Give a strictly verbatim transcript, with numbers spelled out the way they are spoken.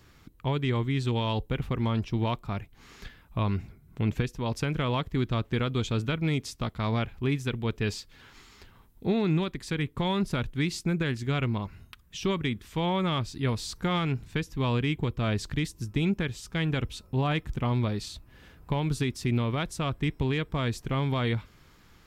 Audiovizuāli performanču vakari. Um, un festivāla centrāla aktivitāte ir radošās darbnīcas, tā kā var līdzdarboties. Un notiks arī koncerti visas nedēļas garumā. Šobrīd fonās jau skan festivāla rīkotājs Kristis Dinters skaņdarbs Laika tramvajs. Kompozīcija no vecā tipa Liepājas tramvaja